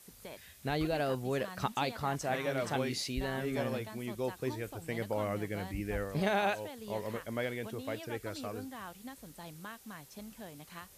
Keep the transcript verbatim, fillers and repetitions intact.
Now you gotta avoid co eye contact every time avoid, you see them. You gotta like when you go places, you have to think about are they gonna be there? Or, yeah. or, or, or am I gonna get into a fight today? Because I saw this.